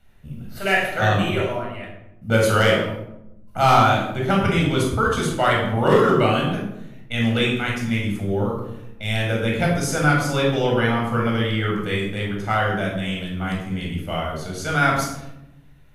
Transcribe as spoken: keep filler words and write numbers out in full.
So that's their um, deal on you. That's right. Uh, the company was purchased by Broderbund in late nineteen eighty-four, and uh, they kept the Synapse label around for another year, but they, they retired that name in nineteen eighty-five. So Synapse